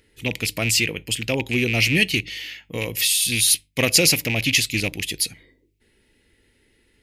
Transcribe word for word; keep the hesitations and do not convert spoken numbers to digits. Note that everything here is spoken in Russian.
кнопка «Спонсировать». После того, как вы ее нажмете, процесс автоматически запустится.